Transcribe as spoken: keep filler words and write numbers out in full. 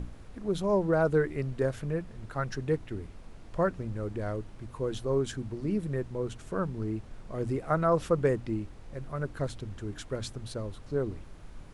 It was all rather indefinite and contradictory, partly, no doubt, because those who believe in it most firmly are the analphabeti and unaccustomed to express themselves clearly.